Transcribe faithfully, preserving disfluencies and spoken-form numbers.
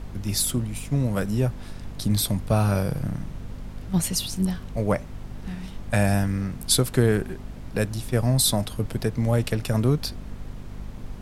des solutions, on va dire, qui ne sont pas... Euh... Pensée suicidaire. Ouais. Ah oui. Euh, sauf que la différence entre peut-être moi et quelqu'un d'autre,